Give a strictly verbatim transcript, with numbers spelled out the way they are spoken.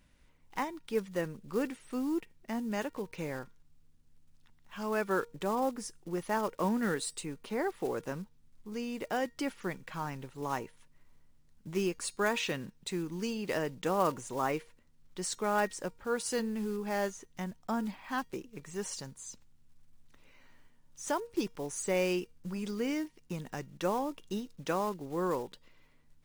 and give them good food and medical care. However, dogs without owners to care for them lead a different kind of life. The expression "to lead a dog's life" describes a person who has an unhappy existence. Some people say we live in a dog-eat-dog world,